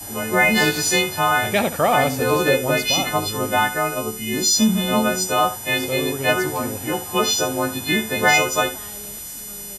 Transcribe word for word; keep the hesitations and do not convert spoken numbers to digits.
I got across, I just did one spot. That was really neat. So we're going to get some fuel here.